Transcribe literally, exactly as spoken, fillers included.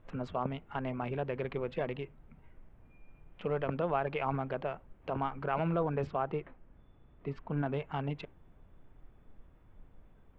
ఉన్న స్వామి అనే మహిళ దగ్గరికి వచ్చి అడిగి చూడటంతో వారికి ఆమె గత తమ గ్రామంలో ఉండే స్వాతి తీసుకున్నదే అని